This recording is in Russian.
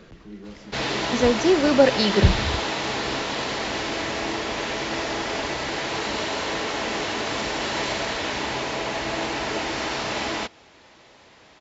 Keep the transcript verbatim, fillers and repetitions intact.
Зайди в выбор игр.